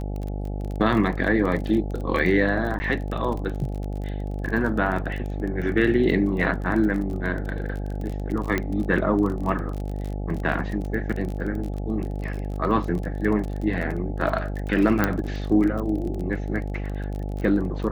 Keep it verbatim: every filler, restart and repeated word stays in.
فاهمك، ايوه اكيد. وهي حته اه بس يعني انا ب- بحس بالنسبه لي اني اتعلم آه، لسه لغه جديده لاول مره. وانت عشان تسافر انت لازم تكون يعني خلاص انت فلوينت فيها، يعني انت تتكلمها بسهوله والناس هناك تتكلم بسرعه.